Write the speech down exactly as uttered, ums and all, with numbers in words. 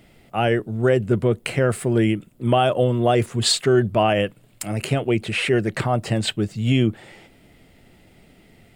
I read the book carefully. My own life was stirred by it, and I can't wait to share the contents with you.